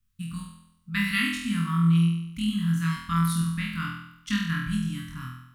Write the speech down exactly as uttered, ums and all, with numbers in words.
کو بہرائچ کی عوام نے تین ہزار پانچ سو روپے کا چندہ بھی دیا تھا۔